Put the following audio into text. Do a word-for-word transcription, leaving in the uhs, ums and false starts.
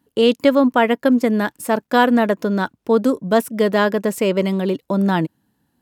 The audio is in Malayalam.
ഏറ്റവും പഴക്കം ചെന്ന സർക്കാർ നടത്തുന്ന പൊതു ബസ് ഗതാഗത സേവനങ്ങളിൽ ഒന്നാണ്